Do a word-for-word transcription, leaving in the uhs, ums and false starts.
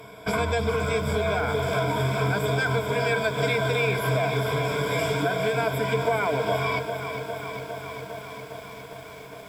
Надо грузить сюда. На судах примерно три триста на двенадцати палубах.